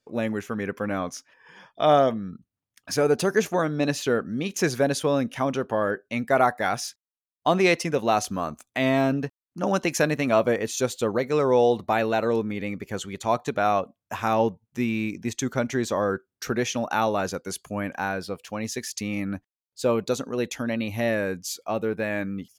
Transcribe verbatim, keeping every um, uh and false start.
language for me to pronounce. Um, so the Turkish foreign minister meets his Venezuelan counterpart in Caracas on the eighteenth of last month, and no one thinks anything of it. It's just a regular old bilateral meeting because we talked about how the these two countries are traditional allies at this point as of twenty sixteen. So it doesn't really turn any heads other than